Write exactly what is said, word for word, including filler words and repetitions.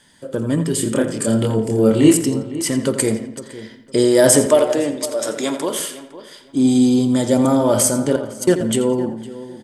Actualmente estoy practicando powerlifting. Siento que eh, hace parte de mis pasatiempos y me ha llamado bastante la atención. Yo